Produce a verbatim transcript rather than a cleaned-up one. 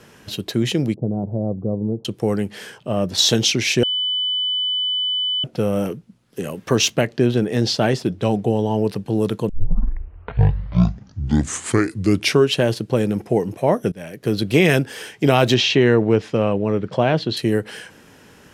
Constitution. We cannot have government supporting uh, the censorship, the you know perspectives and insights that don't go along with the political. The, the church has to play an important part of that because, again, you know, I just share with uh, one of the classes here.